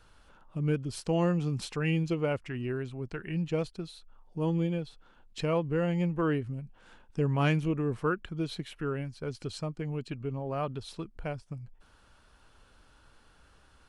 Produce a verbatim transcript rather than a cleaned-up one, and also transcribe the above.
Amid the storms and strains of after years, with their injustice, loneliness, childbearing, and bereavement, their minds would revert to this experience as to something which had been allowed to slip past them.